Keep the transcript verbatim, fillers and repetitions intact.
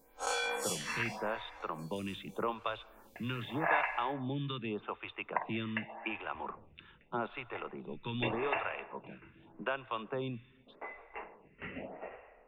trompetas, trombones y trompas, nos lleva a un mundo de sofisticación y glamour. Así te lo digo, como de otra época. Dan Fontaine